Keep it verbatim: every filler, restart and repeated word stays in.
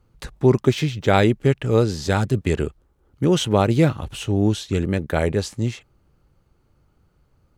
تہٕ پُرکشش جایہ پیٹھ ٲس زیادٕ برٕ ۔ مےٚ اوس واریاہ افسوس ییٚلہ مےٚ گایڈس نش